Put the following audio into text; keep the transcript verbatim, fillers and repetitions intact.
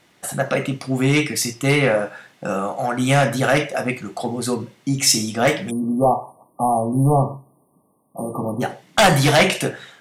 Ça n'a pas été prouvé que c'était euh, euh, en lien direct avec le chromosome X et Y, mais il y a un lien, euh, comment dire, indirect